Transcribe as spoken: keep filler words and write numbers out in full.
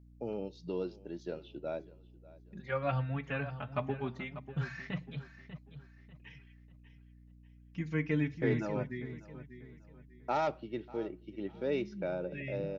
Uns doze, treze anos de idade. Ele jogava muito, era? Acabou contigo. O que foi que ele fez? Não, ah, o que, que, ele foi, o que, que ele fez, cara? É,